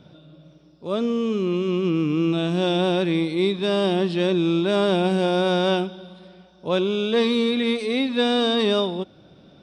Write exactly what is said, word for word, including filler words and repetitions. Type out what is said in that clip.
والنهار إذا جلاها والليل إذا يغشاها